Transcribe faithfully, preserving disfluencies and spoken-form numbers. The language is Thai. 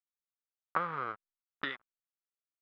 เออจริง